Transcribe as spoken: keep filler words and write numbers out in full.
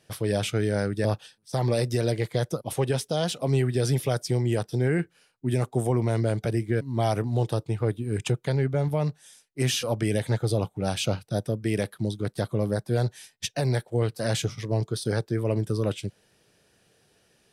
befolyásolja ugye a számla egyenlegeket a fogyasztás, ami ugye az infláció miatt nő, ugyanakkor volumenben pedig már mondhatni, hogy csökkenőben van, és a béreknek az alakulása, tehát a bérek mozgatják alapvetően, és ennek volt elsősorban köszönhető, valamint az alacsony